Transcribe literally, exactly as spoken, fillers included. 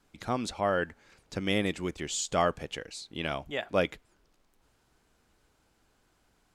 becomes hard to manage with your star pitchers, you know? Yeah. Like,